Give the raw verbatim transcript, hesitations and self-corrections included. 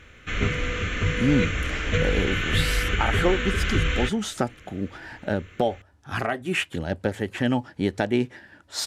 Hmm. Z archeologických pozůstatků po hradišti, lépe řečeno, je tady